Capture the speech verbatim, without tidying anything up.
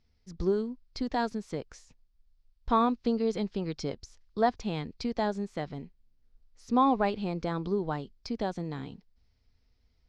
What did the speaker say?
Blue, two thousand six. Palm, Fingers and Fingertips, Left Hand, two thousand seven. Small Right Hand Down Blue White, two thousand nine.